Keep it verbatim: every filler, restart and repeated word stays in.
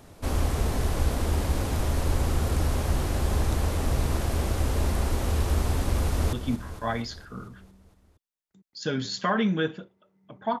Looking price curve. So starting with approximately